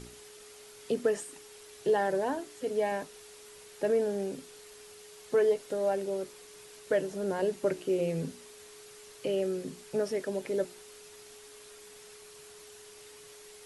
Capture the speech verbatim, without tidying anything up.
Y pues la verdad sería también un proyecto algo personal porque, em, no sé, como que lo